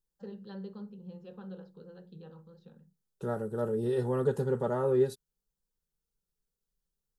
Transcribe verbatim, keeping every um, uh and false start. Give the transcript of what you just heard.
hacer el plan de contingencia cuando las cosas aquí ya no funcionen. Claro, claro, y es bueno que estés preparado y eso.